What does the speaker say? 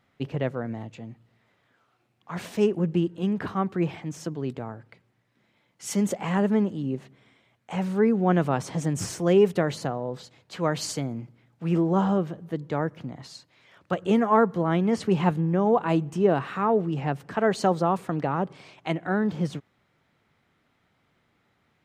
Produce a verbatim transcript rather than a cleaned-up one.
we could ever imagine. Our fate would be incomprehensibly dark. Since Adam and Eve, every one of us has enslaved ourselves to our sin. We love the darkness. But in our blindness, we have no idea how we have cut ourselves off from God and earned His